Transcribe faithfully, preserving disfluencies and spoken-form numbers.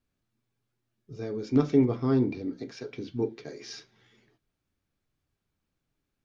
There was nothing behind him except his bookcase.